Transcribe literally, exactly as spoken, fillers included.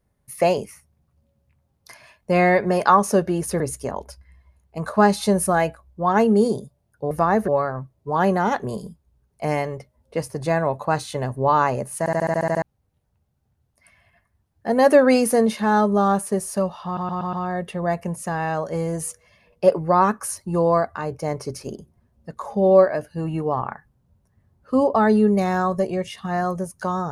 faith. There may also be service guilt and questions like, why me? Or or why not me? And just the general question of why, et cetera. Another reason child loss is so hard to reconcile is it rocks your identity, the core of who you are. Who are you now that your child is gone?